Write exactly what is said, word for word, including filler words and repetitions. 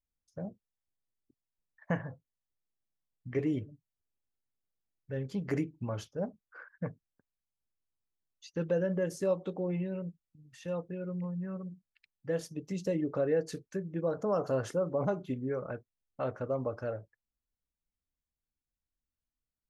Sen? Gri. Benimki gri kumaştı. İşte beden dersi yaptık, oynuyorum. Şey yapıyorum, oynuyorum. Ders bitti, işte yukarıya çıktık. Bir baktım arkadaşlar bana gülüyor ar- arkadan bakarak.